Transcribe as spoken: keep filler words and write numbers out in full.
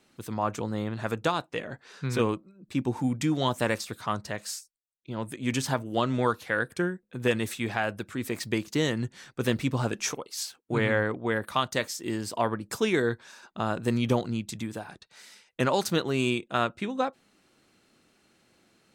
with a module name and have a dot there. Mm-hmm. So people who do want that extra context, you know, you just have one more character than if you had the prefix baked in, but then people have a choice where mm-hmm. where context is already clear, uh, then you don't need to do that. And ultimately, uh, people got